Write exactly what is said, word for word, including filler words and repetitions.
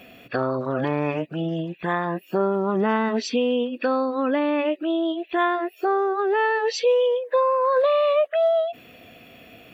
ドレミファソラシドレミファソラシドレミ